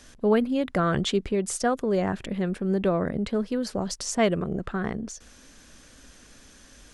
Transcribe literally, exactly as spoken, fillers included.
But when he had gone, she peered stealthily after him from the door until he was lost to sight among the pines.